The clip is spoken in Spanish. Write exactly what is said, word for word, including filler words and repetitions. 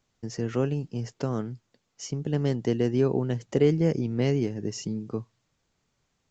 Rolling Stone simplemente le dio una estrella y media de cinco.